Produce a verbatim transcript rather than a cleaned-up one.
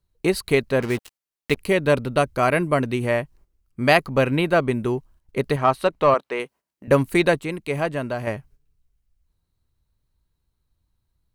ਇਸ ਖੇਤਰ ਵਿੱਚ ਤਿੱਖੇ ਦਰਦ ਦਾ ਕਾਰਨ ਬਣਦੀ ਹੈ, ਮੈਕਬਰਨੀ ਦਾ ਬਿੰਦੂ, ਇਤਿਹਾਸਕ ਤੌਰ 'ਤੇ ਡੰਫੀ ਦਾ ਚਿੰਨ੍ਹ ਕਿਹਾ ਜਾਂਦਾ ਹੈ।